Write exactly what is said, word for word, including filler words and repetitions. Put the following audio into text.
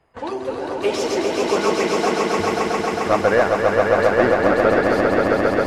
Ese es el chico no peludo. Buenas tardes.